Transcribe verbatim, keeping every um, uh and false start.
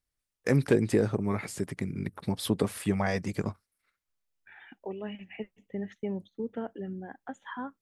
امتى انت اخر مرة حسيتك انك مبسوطة في يوم عادي كده؟ والله بحس نفسي مبسوطة لما أصحى